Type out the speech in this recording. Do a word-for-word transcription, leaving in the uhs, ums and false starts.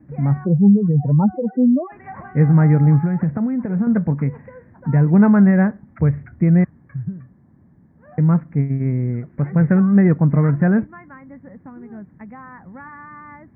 más profundos, y entre más profundo es mayor la influencia. Está muy interesante porque de alguna manera pues tiene temas que pues pueden ser medio controversiales,